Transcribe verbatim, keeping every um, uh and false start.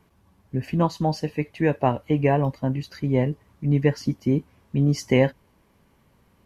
Le financement s'effectue à parts égales entre industriels, universités, ministères.